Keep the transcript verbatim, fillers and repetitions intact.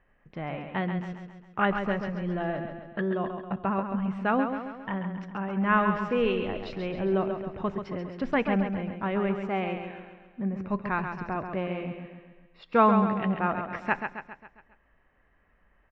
day, and I've certainly learned a lot about myself, and I now see actually a lot of the positives. Just like anything, I always say in this podcast about being strong and about accept